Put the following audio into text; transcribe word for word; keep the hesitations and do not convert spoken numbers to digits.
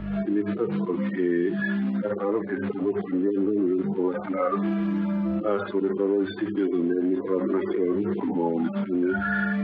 porque era claro que estamos viviendo un gobernar sobre todo el sitio donde hemos trabajado como